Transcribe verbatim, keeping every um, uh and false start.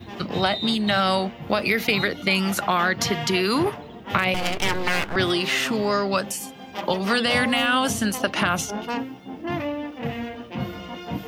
Let me know what your favorite things are to do. I am not really sure what's over there now since the past